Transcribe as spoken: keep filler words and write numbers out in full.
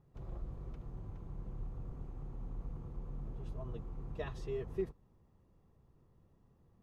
Just on the gas here, fifty.